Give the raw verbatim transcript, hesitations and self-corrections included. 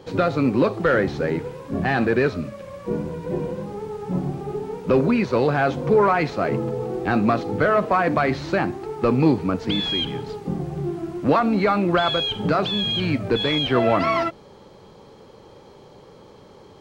It doesn't look very safe, and it isn't. The weasel has poor eyesight and must verify by scent the movements he sees. One young rabbit doesn't heed the danger warning.